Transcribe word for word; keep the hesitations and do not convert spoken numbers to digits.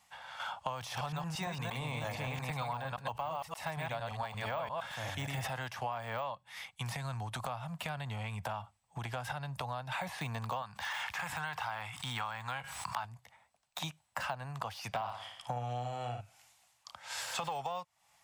어, 전지은님이 제 인생 영화는 About Time이라는 영화인데요. 이 대사를 좋아해요. 인생은 모두가 함께하는 여행이다. 우리가 사는 동안 할 수 있는 건 최선을 다해 이 여행을 만끽하는 것이다. 어, 저도 About